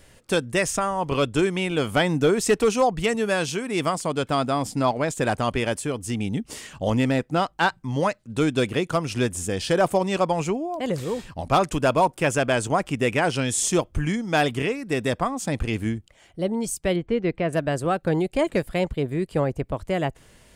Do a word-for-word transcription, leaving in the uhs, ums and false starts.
décembre deux mille vingt-deux. C'est toujours bien nuageux. Les vents sont de tendance nord-ouest et la température diminue. On est maintenant à moins deux degrés, comme je le disais. Sheila Fournier, bonjour. Hello. On parle tout d'abord de Casabazois qui dégage un surplus malgré des dépenses imprévues. La municipalité de Casabazois a connu quelques frais imprévus qui ont été portés à la